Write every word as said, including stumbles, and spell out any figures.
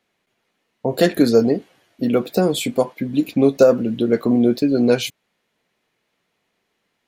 En quelques années, il obtint un support public notable de la communauté de Nashville.